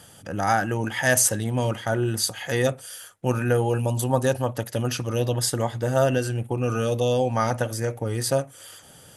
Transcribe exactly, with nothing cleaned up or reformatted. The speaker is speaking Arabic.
العقل والحياة السليمة والحياة الصحية. وال- والمنظومة ديت ما بتكتملش بالرياضة بس لوحدها، لازم يكون الرياضة ومعاها تغذية كويسة